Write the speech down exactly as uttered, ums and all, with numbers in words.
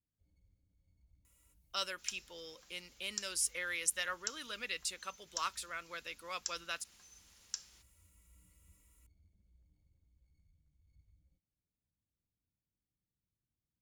other people in in those areas that are really limited to a couple blocks around where they grow up, whether that's